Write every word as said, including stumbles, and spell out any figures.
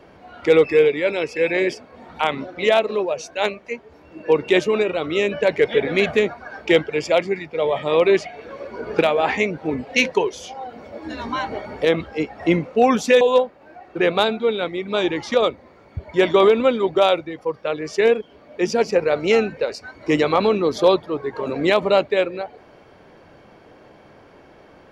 que lo que deberían hacer es ampliarlo bastante, porque es una herramienta que permite que empresarios y trabajadores trabajen junticos, em, impulse todo remando en la misma dirección. Y el gobierno, en lugar de fortalecer esas herramientas que llamamos nosotros de economía fraterna,